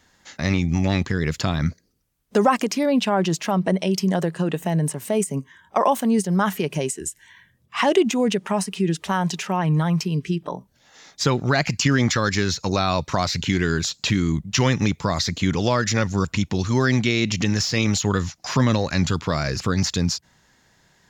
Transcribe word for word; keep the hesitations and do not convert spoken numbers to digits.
any long period of time. The racketeering charges Trump and eighteen other co-defendants are facing are often used in mafia cases. How did Georgia prosecutors plan to try nineteen people? So racketeering charges allow prosecutors to jointly prosecute a large number of people who are engaged in the same sort of criminal enterprise. For instance,